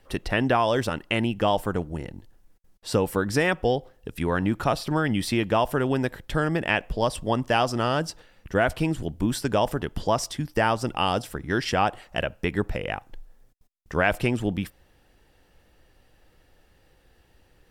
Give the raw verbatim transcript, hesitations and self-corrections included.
to ten dollars on any golfer to win. So, for example, if you are a new customer and you see a golfer to win the tournament at plus one thousand odds, DraftKings will boost the golfer to plus two thousand odds for your shot at a bigger payout. DraftKings will be